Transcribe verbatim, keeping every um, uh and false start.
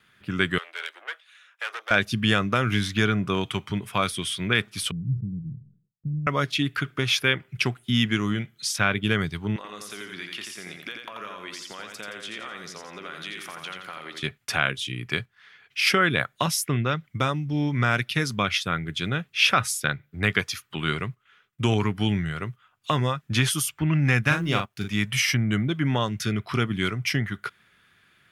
şekilde gönderebilmek. Ya da belki bir yandan rüzgarın da o topun falsosunda etkisi oldu. Fenerbahçe ilk kırk beşte çok iyi bir oyun sergilemedi. Bunun ana sebebi de kesinlikle Arao ve İsmail tercihi, aynı zamanda bence İrfan Can Kahveci tercihiydi. Şöyle, aslında ben bu merkez başlangıcını şahsen negatif buluyorum. Doğru bulmuyorum. Ama Jesus bunu neden yaptı diye düşündüğümde bir mantığını kurabiliyorum. Çünkü